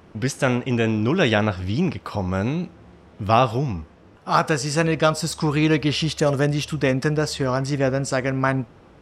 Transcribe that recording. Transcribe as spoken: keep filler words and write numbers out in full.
Du bist dann in den Nullerjahren nach Wien gekommen. Warum? Ah, das ist eine ganz skurrile Geschichte und wenn die Studenten das hören, sie werden sagen, mein